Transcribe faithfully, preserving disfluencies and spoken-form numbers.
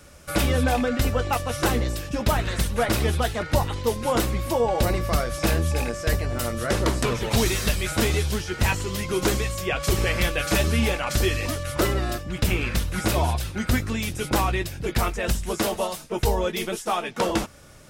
Anomaly without the shyness. You'll buy this record like I bought the ones before. Twenty-five cents in a second-hand record store. Don't you quit it, let me spit it. Bruce, you past the legal limit. See, I took the hand that fed me and I bit it. We came, we saw, we quickly departed. The contest was over before it even started. Gold.